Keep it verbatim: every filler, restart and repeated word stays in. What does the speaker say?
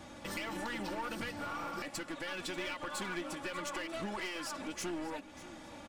Every word of it, and took advantage of the opportunity to demonstrate who is the true world